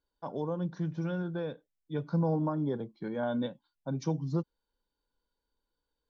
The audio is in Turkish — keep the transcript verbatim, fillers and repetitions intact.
Ha, oranın kültürüne de yakın olman gerekiyor. Yani hani çok zıt